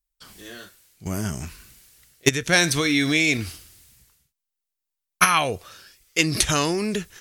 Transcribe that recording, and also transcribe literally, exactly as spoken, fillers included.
Yeah. Wow. It depends what you mean. Ow. Intoned?